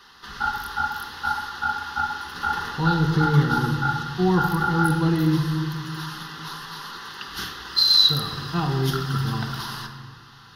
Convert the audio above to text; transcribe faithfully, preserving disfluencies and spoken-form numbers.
Flying through four for everybody. So, oh, we